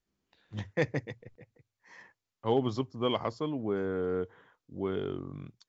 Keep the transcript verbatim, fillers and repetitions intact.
هو بالظبط ده اللي حصل. و و